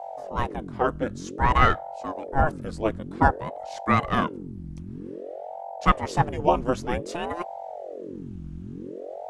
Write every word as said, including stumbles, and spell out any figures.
like a carpet spread out. So the earth is like a carpet spread out. Chapter seventy-one, verse nineteen.